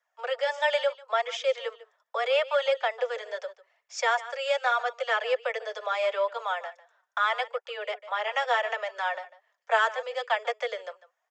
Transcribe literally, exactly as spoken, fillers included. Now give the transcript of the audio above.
മൃഗങ്ങളിലും മനുഷ്യരിലും ഒരേപോലെ കണ്ടുവരുന്നതും ശാസ്ത്രീയ നാമത്തിൽ അറിയപ്പെടുന്നതുമായ രോഗമാണ് ആനക്കുട്ടിയുടെ മരണകാരണമെന്നാണ് പ്രാഥമിക കണ്ടെത്തലെന്നും